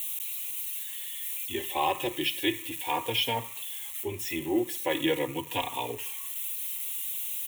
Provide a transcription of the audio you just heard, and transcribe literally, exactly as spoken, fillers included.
Ihr Vater bestritt die Vaterschaft und sie wuchs bei ihrer Mutter auf.